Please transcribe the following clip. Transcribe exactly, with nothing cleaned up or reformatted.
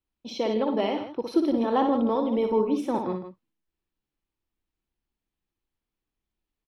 Michel Lambert pour soutenir l'amendement numéro huit cent un.